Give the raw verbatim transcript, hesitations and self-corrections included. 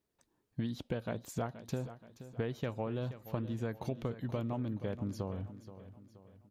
Wie ich bereits sagte, welche Rolle von dieser Gruppe übernommen werden soll.